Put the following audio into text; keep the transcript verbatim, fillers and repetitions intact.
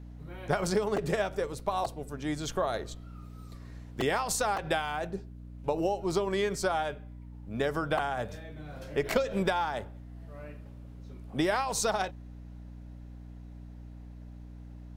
Amen. That was the only death that was possible for Jesus Christ. The outside died, but what was on the inside never died. Amen. It couldn't die. Right. The outside